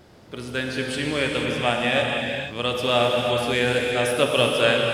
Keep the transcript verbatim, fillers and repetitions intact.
Prezydencie, przyjmuję to wyzwanie. Wrocław głosuje na sto procent.